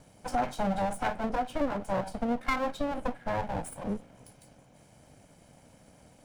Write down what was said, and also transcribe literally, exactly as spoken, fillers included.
changes have been detrimental to the ecology of the Kura Basin.